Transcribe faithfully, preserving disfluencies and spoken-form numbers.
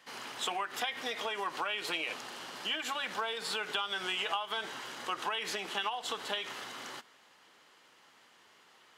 So we're technically, we're braising it. Usually braises are done in the oven, but braising can also take